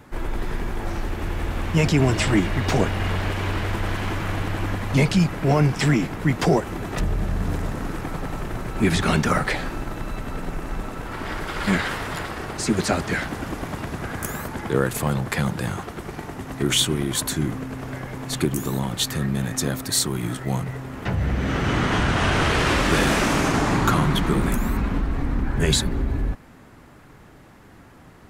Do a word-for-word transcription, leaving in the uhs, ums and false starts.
Yankee one three, report. Yankee one three, report. Weaver's gone dark. Here, see what's out there. They're at final countdown. Here's Soyuz two, scheduled to launch ten minutes after Soyuz one. There, comms building. Mason.